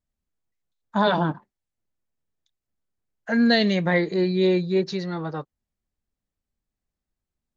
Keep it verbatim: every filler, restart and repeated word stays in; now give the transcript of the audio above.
हाँ हाँ। नहीं नहीं भाई, ये ये चीज मैं बताता